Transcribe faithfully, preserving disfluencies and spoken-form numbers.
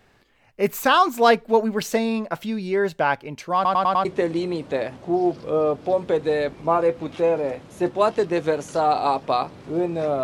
It sounds like what we were saying a few years back in Toronto. Anumite limite cu pompe de mare putere se poate deversa apa în